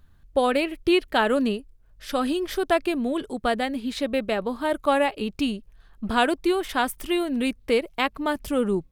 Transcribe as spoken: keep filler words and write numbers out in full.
পরেরটির কারণে, সহিংসতাকে মূল উপাদান হিসেবে ব্যবহার করা এটিই ভারতীয় শাস্ত্রীয় নৃত্যের একমাত্র রূপ।